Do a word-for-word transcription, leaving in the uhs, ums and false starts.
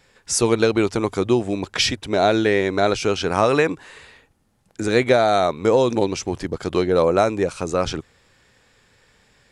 סורן לרבי נותן לו כדור, והוא מקשיט מעל, מעל השוער של הרלם. זה רגע מאוד מאוד משמעותי בכדורגל ההולנדי, החזרה של